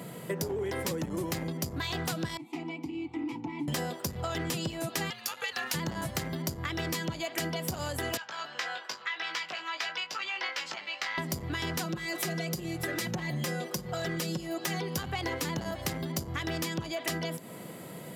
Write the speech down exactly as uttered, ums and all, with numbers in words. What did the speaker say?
I do it for you. My command is the key to my padlock. Only you can open up my lock. I mean, I'm going to twenty-four zero o'clock. I mean, I can't go to be cool, you need to shake because my command is the key to my padlock. Only you can open up my lock. I mean, I'm going to twenty-four